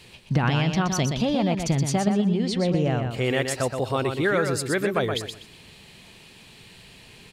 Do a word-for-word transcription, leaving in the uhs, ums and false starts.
Diane Thompson, K N X ten seventy News Radio. K N X Helpful Honda Heroes is driven by your